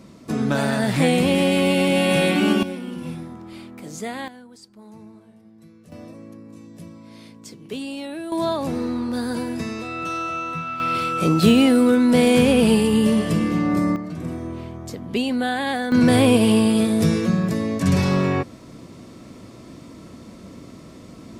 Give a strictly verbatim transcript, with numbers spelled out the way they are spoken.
my hand, 'cause I was born to be your woman, and you were made to be my man.